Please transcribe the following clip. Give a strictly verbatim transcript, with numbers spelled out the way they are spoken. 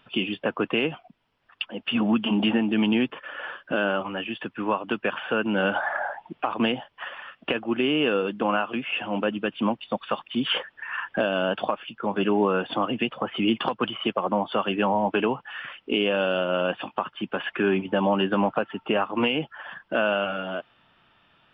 qui est juste à côté. Et puis au bout d'une dizaine de minutes, euh, on a juste pu voir deux personnes euh, armées, cagoulées euh, dans la rue, en bas du bâtiment, qui sont ressorties. Euh, trois flics en vélo euh, sont arrivés, trois civils, trois policiers pardon sont arrivés en, en vélo et euh, sont repartis parce que évidemment les hommes en face étaient armés. Euh,